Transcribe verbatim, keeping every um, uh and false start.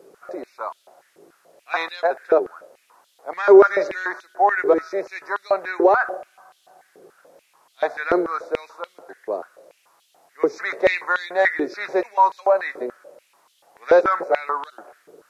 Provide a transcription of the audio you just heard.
yourself. I ain't never told one. And my wife is very supportive, but she said, you're going to do what? I said, I'm going to sell cemetery plots. So she became very negative. She said, you won't sell anything. Well, that's some side of her.